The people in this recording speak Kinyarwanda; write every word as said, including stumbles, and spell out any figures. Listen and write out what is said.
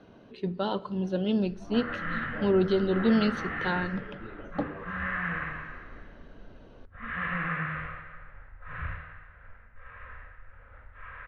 Cuba akomeza muri Mexique mu rugendo rw'iminsi itanu.